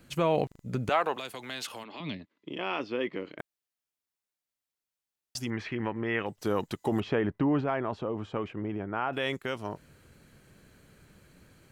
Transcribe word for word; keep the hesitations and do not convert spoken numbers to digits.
is wel op, daardoor blijven ook mensen gewoon hangen. Ja, zeker. Die misschien wat meer op de, op de commerciële toer zijn als ze over social media nadenken. Van...